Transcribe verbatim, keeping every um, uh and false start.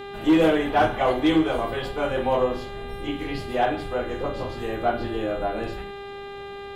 I de veritat gaudiu de la festa de moros i cristians perquè tots els lleidatans i lleidatanes